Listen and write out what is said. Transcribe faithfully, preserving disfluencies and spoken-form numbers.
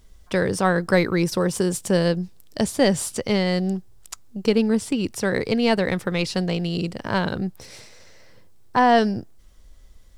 are great resources to assist in getting receipts or any other information they need. Um, um,